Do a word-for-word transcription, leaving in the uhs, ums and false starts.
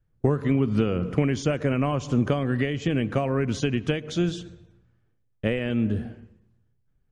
working with the twenty-second and Austin congregation in Colorado City, Texas, and